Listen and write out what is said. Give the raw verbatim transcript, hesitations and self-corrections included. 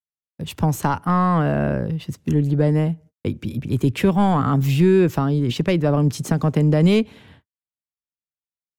je pense à un, euh, je sais plus, le Libanais, il, il était écœurant, un vieux, enfin, je sais pas, il devait avoir une petite cinquantaine d'années.